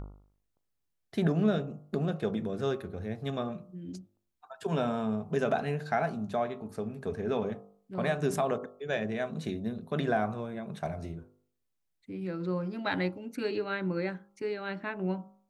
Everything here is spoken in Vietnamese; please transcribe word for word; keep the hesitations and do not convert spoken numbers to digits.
Thì đúng là đúng là kiểu bị bỏ rơi kiểu kiểu thế, nhưng mà Ừ. nói chung là bây giờ bạn ấy khá là enjoy cái cuộc sống kiểu thế rồi ấy. Còn em từ Rồi sau đợt đấy về thì em cũng chỉ như- có đi làm thôi, em cũng chả làm gì cả. chị hiểu rồi, nhưng bạn ấy cũng chưa yêu ai mới à, chưa yêu ai khác đúng không?